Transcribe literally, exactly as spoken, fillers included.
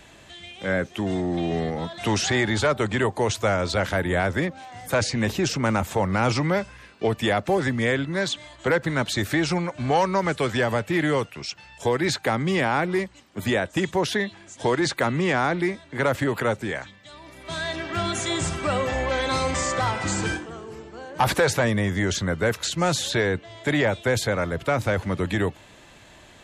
ε, του, του ΣΥΡΙΖΑ, τον κύριο Κώστα Ζαχαριάδη. Θα συνεχίσουμε να φωνάζουμε ότι οι απόδημοι Έλληνες πρέπει να ψηφίζουν μόνο με το διαβατήριό τους, χωρίς καμία άλλη διατύπωση, χωρίς καμία άλλη γραφειοκρατία. Αυτές θα είναι οι δύο συνεντεύξεις μας. Σε τρία τέσσερα λεπτά θα έχουμε τον κύριο